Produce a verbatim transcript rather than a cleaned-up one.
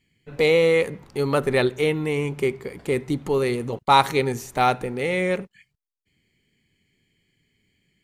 P y un material N, qué, qué tipo de dopaje necesitaba tener.